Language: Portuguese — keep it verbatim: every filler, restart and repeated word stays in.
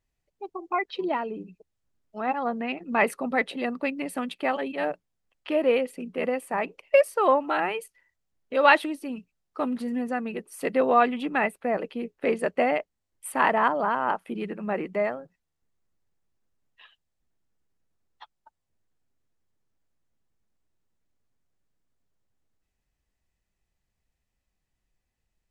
E compartilhar ali com ela, né? Mas compartilhando com a intenção de que ela ia querer se interessar. Interessou, mas eu acho que assim, como diz minhas amigas, você deu óleo demais pra ela, que fez até sarar lá a ferida do marido dela.